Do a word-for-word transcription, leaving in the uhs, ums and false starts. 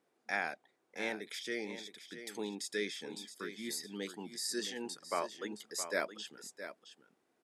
at, and exchanged between stations for use in making decisions about link establishment.